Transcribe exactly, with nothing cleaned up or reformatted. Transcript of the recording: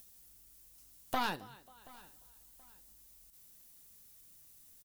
半